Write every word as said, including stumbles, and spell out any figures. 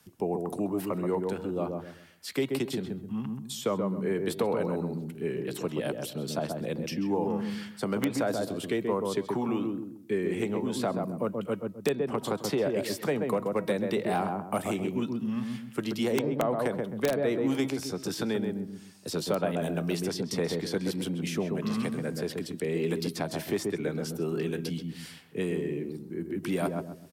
gruppe fra New York, der hedder Skate Kitchen, mm. som øh, består af nogle, øh, jeg tror de er sådan noget seksten, atten, tyve år, som er vildt sejt på skateboard, ser cool ud, øh, hænger ud sammen, og, og den portrætterer ekstremt godt, hvordan det er at hænge ud. Mm. Fordi de har ingen bagkant. Hver dag udvikler sig til sådan en, altså så er der en anden, der mister sin taske, så er det ligesom sådan en mission, at de skal have den der taske tilbage, eller de tager til fest et eller andet sted, eller de øh, bliver